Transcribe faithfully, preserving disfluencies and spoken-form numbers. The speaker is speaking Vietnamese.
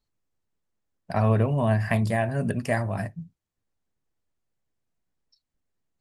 Ờ đúng rồi, hàng cha nó đỉnh cao vậy.